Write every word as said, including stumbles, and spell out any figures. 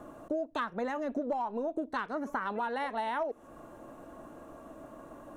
กูกักไปแล้วไงกูบอกมึงว่ากูกักตั้งแต่สามวันแรกแล้ว